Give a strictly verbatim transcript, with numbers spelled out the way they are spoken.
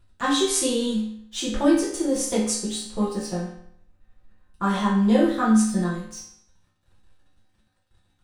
As you see, she pointed to the sticks which supported her. I have no hands tonight.